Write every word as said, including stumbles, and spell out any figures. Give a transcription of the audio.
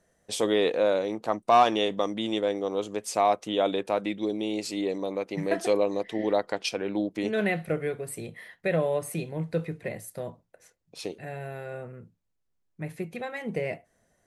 So che eh, in Campania i bambini vengono svezzati all'età di due mesi e mandati in mezzo alla natura a cacciare lupi. Non è proprio così, però sì, molto più presto. Sì. Ehm, ma effettivamente.